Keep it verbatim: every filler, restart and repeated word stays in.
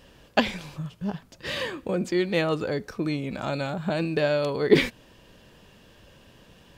I love that. Once your nails are clean on a hundo, or